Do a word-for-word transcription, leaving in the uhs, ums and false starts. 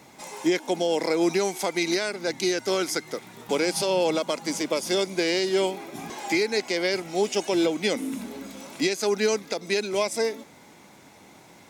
y es como reunión familiar de aquí de todo el sector. Por eso la participación de ellos tiene que ver mucho con la unión. Y esa unión también lo hace